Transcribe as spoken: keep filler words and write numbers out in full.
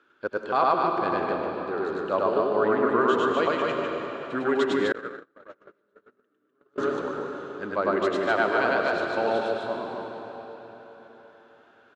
At the top of the pendulum, there is a double or reverse spike through which the air and by which the apparatus is called